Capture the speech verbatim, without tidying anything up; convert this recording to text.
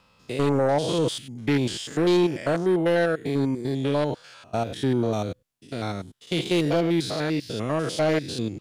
it will also be streamed everywhere in, in you know, uh, to uh, uh, K K W sites and our sites and